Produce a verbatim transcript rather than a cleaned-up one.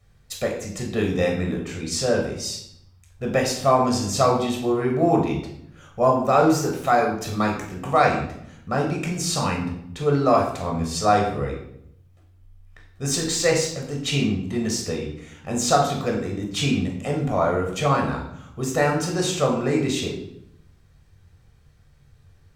expected to do their military service. The best farmers and soldiers were rewarded, while those that failed to make the grade may be consigned to a lifetime of slavery. The success of the Qin dynasty and subsequently the Qin Empire of China was down to the strong leadership